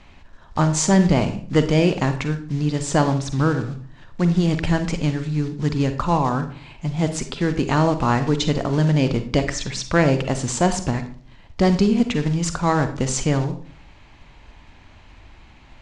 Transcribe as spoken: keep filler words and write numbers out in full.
On Sunday, the day after Nita Selim's murder, when he had come to interview Lydia Carr and had secured the alibi which had eliminated Dexter Sprague as a suspect, Dundee had driven his car up this hill